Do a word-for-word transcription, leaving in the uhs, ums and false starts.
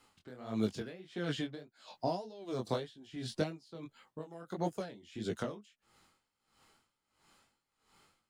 She's been on the Today Show. She's been all over the place, and she's done some remarkable things. She's a coach.